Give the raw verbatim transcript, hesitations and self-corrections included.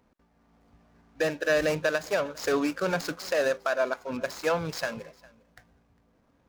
Dentro de la instalación se ubica una subsede para la Fundación Mi Sangre.